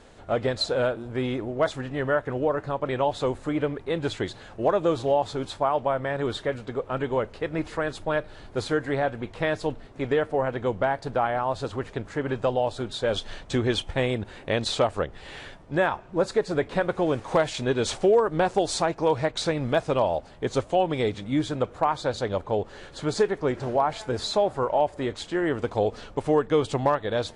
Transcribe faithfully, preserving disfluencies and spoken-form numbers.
against uh, the West Virginia American Water Company and also Freedom Industries. One of those lawsuits filed by a man who was scheduled to go, undergo a kidney transplant. The surgery had to be canceled. He therefore had to go back to dialysis, which contributed, the lawsuit says, to his pain and suffering. Now, let's get to the chemical in question. It is four methyl cyclohexane methanol. It's a foaming agent used in the processing of coal, specifically to wash the sulfur off the exterior of the coal before it goes to market. As